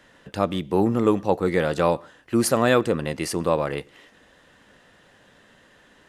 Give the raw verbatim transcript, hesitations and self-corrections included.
ထားပြီးဘုံနှလုံးဖောက်ခွဲခဲ့တာကြောင့်လူ၁၅ယောက်ထက်မနည်းသေဆုံးသွားပါတယ်